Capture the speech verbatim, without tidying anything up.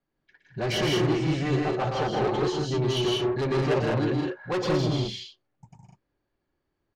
La chaîne est diffusée à partir de notre site d'émission, le Média vingt mille, Wattignies.